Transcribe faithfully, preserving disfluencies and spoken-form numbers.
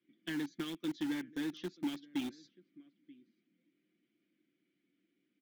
and is now considered Welsh's masterpiece.